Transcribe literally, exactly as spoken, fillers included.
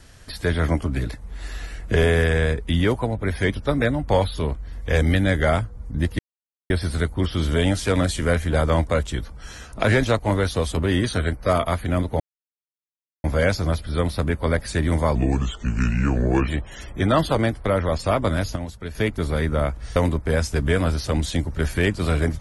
esteja junto dele. É, e eu, como prefeito, também não posso é, me negar de que esses recursos venham se eu não estiver filiado a um partido. A gente já conversou sobre isso, a gente está afinando conversas, nós precisamos saber qual é que seriam valores que viriam hoje, e não somente para Joaçaba, né, são os prefeitos aí da do P S D B, nós somos cinco prefeitos, a gente